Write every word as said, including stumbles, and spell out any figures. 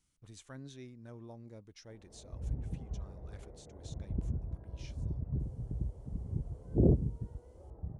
but his frenzy no longer betrayed itself in futile efforts to escape from the babiche throng.